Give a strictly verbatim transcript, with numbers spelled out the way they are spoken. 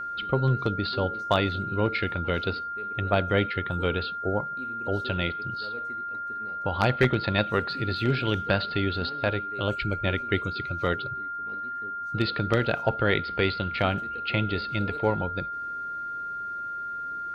This problem could be solved by using Rotary converters and vibratory converters or alternators. For high-frequency networks, it is usually best to use a static electromagnetic frequency converter. This converter operates based on ch changes in the form of the